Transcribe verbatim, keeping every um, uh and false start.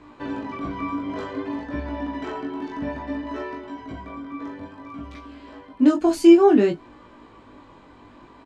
Nous poursuivons le